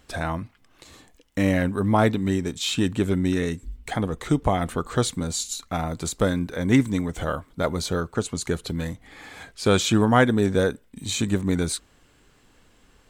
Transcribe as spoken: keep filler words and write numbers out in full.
town and reminded me that she had given me a kind of a coupon for Christmas uh, to spend an evening with her. That was her Christmas gift to me. So she reminded me that she gave me this